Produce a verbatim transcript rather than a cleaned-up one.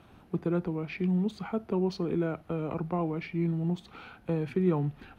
وثلاثة وعشرين ونص حتى وصل إلى أربعة وعشرين ونص في اليوم.